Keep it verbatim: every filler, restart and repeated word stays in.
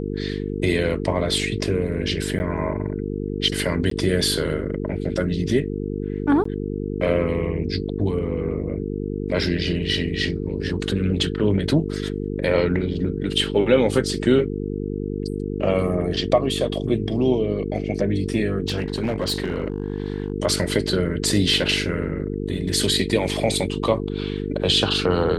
Et euh, par la suite, euh, j'ai fait un, j'ai fait un B T S euh, en comptabilité. Mhm. Euh, du coup, euh, bah, j'ai j'ai- j'ai- j'ai- j'ai obtenu mon diplôme et tout. Euh, le, le- le petit problème, en fait, c'est que euh, j'ai pas réussi à trouver de boulot euh, en comptabilité euh, directement parce que parce qu'en fait, euh, tu sais, ils cherchent euh, les, les sociétés en France, en tout cas, elles cherchent euh,